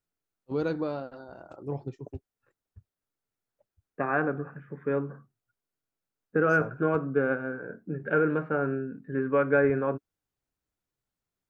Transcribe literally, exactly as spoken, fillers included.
طب ايه رايك بقى نروح نشوفه؟ تعالى نروح نشوف يلا. ايه رأيك خلصان. نقعد آه، نتقابل مثلا الأسبوع الجاي نقعد